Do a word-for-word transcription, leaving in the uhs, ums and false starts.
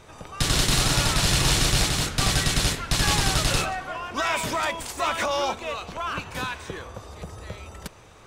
Last right, fuckhole! We got you.